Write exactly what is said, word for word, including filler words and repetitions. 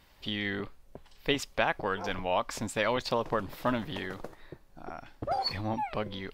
if you face backwards and walk, since they always teleport in front of you, uh, they won't bug you